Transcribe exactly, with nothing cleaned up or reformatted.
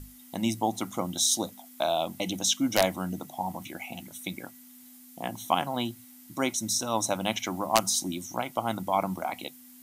and these bolts are prone to slip, uh, edge of a screwdriver into the palm of your hand or finger. And finally, the brakes themselves have an extra rod sleeve right behind the bottom bracket,